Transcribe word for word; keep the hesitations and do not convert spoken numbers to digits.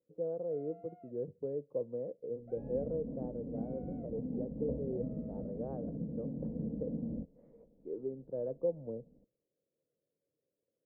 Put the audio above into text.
Se va a reír porque yo después de comer, en vez de recargarme, parecía que me descargara, ¿no? Que me entrara como es.